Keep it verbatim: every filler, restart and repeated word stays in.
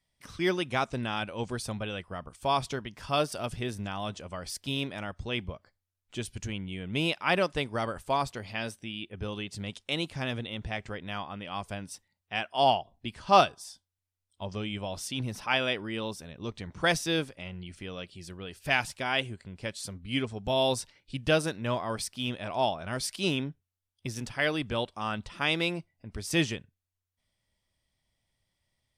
clearly got the nod over somebody like Robert Foster because of his knowledge of our scheme and our playbook. Just between you and me, I don't think Robert Foster has the ability to make any kind of an impact right now on the offense at all, because although you've all seen his highlight reels and it looked impressive and you feel like he's a really fast guy who can catch some beautiful balls, he doesn't know our scheme at all. And our scheme is entirely built on timing and precision.